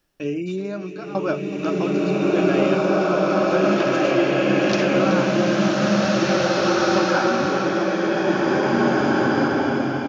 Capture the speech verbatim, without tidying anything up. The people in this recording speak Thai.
เอ๊ะ มันก็เอาแบบ แล้วเขาจะสู้ยังไงอะ? ก็ยังไง ใช่ไหมล่ะ? คนขาย